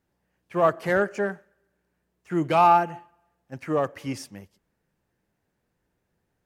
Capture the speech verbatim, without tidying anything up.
through our character, through God, and through our peacemaking.